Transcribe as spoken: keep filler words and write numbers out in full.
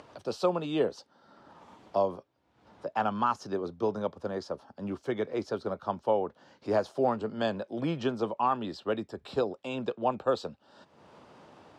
After so many years of the animosity that was building up within Esav, and you figured Esav's going to come forward. He has four hundred men, legions of armies ready to kill, aimed at one person.